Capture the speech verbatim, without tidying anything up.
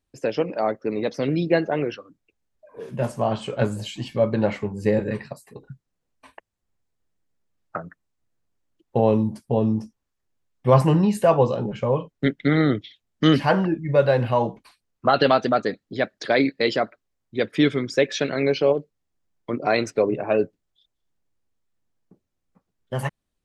Ist da schon arg drin. Ich habe es noch nie ganz angeschaut. Das war schon, also ich war, bin da schon sehr, sehr krass drin. Krank. Und, und du hast noch nie Star Wars angeschaut? Mhm. Mhm. Schande über dein Haupt. Warte, warte, warte. Ich habe drei, ich habe ich hab vier, fünf, sechs schon angeschaut und eins, glaube ich, halt. Das